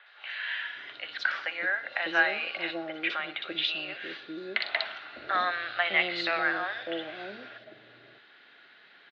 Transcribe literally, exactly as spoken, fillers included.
It's clear as I have been trying to achieve um, my next go round.